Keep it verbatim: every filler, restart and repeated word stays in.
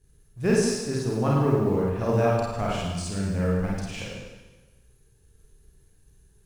This is the one reward held out to Prussians during their apprenticeship.